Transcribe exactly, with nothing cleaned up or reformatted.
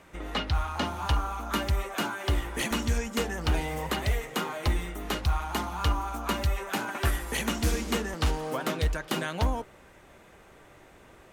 Baby, yo, y quieren. Cuando en esta esquina,